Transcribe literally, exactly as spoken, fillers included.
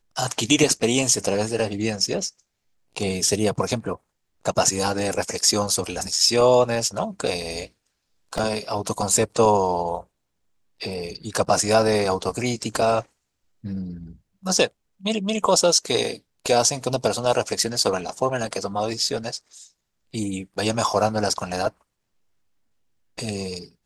adquirir experiencia a través de las vivencias, que sería, por ejemplo, capacidad de reflexión sobre las decisiones, ¿no? Que, que autoconcepto eh, y capacidad de autocrítica, mm, no sé, mil, mil cosas que, que hacen que una persona reflexione sobre la forma en la que ha tomado decisiones y vaya mejorándolas con la edad. Eh,